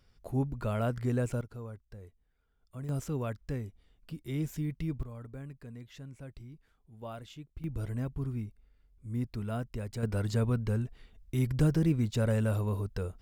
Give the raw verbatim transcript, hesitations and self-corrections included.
खूप गाळात गेल्यासारखं वाटतंय आणि असं वाटतंय की ए.सी.टी. ब्रॉडबँड कनेक्शनसाठी वार्षिक फी भरण्यापूर्वी मी तुला त्याच्या दर्जाबद्दल एकदा तरी विचारायला हवं होतं.